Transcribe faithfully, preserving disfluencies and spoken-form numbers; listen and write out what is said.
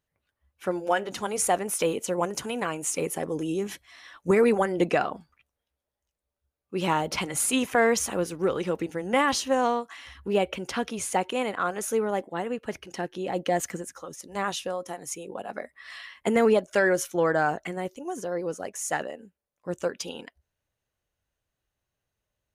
from one to twenty-seven states, or one to twenty-nine states, I believe, where we wanted to go. We had Tennessee first. I was really hoping for Nashville. We had Kentucky second. And honestly, we're like, why do we put Kentucky? I guess because it's close to Nashville, Tennessee, whatever. And then we had third was Florida. And I think Missouri was like seven or thirteen.